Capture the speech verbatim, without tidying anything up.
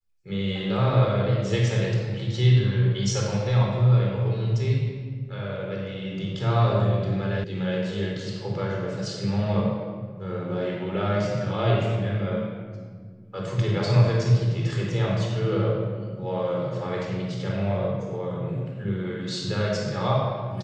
Mais là, heu, là, il disait que ça allait être compliqué de et il s'attendait un peu à une remontée, heu, bah, des des cas de de malad des maladies, heu, qui se propagent, facilement, heu heu, bah, Ebola et cetera et puis même, heu, bah, toutes les personnes, en fait, tu sais, qui étaient traitées un petit peu, heu, pour, heu, enfin, avec les médicaments, heu, pour, hem, le le sida et cetera.